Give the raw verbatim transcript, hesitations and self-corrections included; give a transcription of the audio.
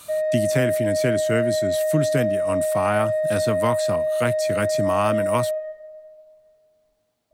digitale finansielle services fuldstændig on fire, altså vokser rigtig, rigtig meget, men også